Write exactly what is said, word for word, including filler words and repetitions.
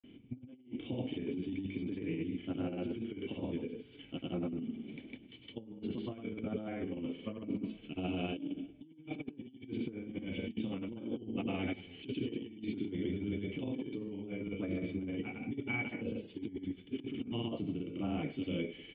populace, you can see, uh, just a bit populace. Um, on the side of the bag on the front, uh, you have to use this uh, a few times, like all the bags, just to get used to it, because the pockets are all over the place and they have access to different parts of the bag. So